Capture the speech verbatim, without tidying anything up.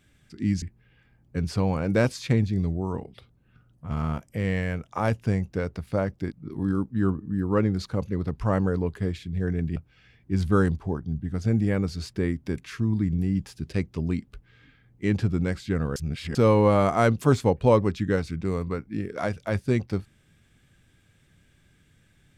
It's easy, and so on. And that's changing the world. Uh, and I think that the fact that you're, you're, you're running this company with a primary location here in Indiana is very important, because Indiana is a state that truly needs to take the leap into the next generation this year. So uh, I'm first of all applaud what you guys are doing, but I, I think the